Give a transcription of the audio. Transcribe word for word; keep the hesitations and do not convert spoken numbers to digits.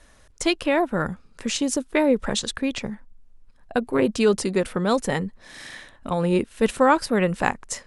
Take care of her, for she is a very precious creature. A great deal too good for Milton. Only fit for Oxford, in fact.